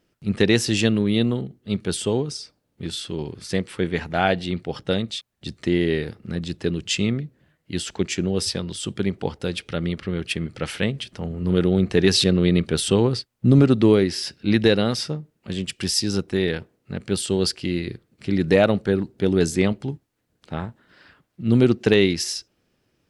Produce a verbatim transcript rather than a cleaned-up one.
interesse genuíno em pessoas, isso sempre foi verdade e importante de ter, né, de ter no time. Isso continua sendo super importante para mim e para o meu time para frente. Então, número um, interesse genuíno em pessoas. Número dois, liderança. A gente precisa ter, né, pessoas que, que lideram pelo, pelo exemplo. Tá? Número três,